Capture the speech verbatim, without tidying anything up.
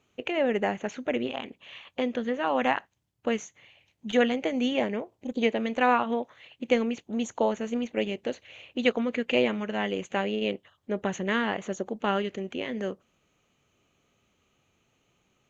Es que de verdad está súper bien. Entonces ahora, pues yo la entendía, ¿no? Porque yo también trabajo y tengo mis, mis cosas y mis proyectos y yo como que, ok, amor, dale, está bien, no pasa nada, estás ocupado, yo te entiendo.